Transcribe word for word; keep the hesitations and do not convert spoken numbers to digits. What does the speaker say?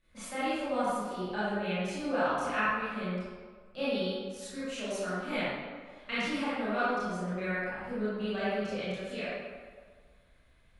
study philosophy of the man too well to apprehend any scruples from him, and he had no relatives in America who would be likely to interfere.